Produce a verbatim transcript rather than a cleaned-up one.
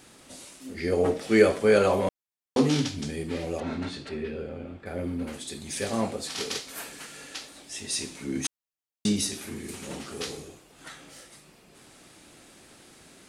J'ai repris après à l'harmonie, mais bon, l'harmonie c'était euh, quand même c'était différent parce que c'est plus, c'est plus, donc euh,